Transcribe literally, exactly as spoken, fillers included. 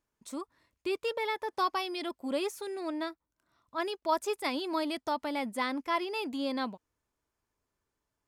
छु त्यतिबेला त तपाईँ मेरो कुरै सुन्नुहुन्न अनि पछि चाहिँ मैले तपाईँलाई जानकारी नै दिएन